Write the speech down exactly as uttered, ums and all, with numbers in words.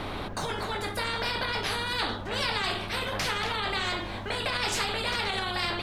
คุณควรจะจ้างแม่บ้านเพิ่มนี่อะไรให้ลูกค้ารอนานไม่ได้ใช้ไม่ได้ในโรงแรม